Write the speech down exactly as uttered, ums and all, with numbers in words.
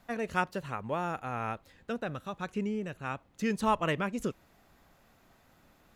แรกเลยครับจะถามว่าอ่าตั้งแต่มาเข้าพักที่นี่นะครับชื่นชอบอะไรมากที่สุด